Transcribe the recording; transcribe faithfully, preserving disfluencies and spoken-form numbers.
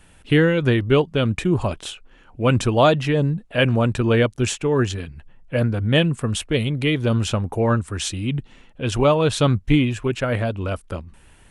Here they built them two huts, one to lodge in and one to lay up their stores in, and the men from Spain gave them some corn for seed, as well as some peas which I had left them.